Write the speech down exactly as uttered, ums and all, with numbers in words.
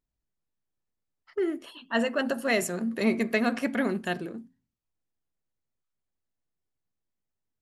¿Hace cuánto fue eso? Tengo que, tengo que preguntarlo.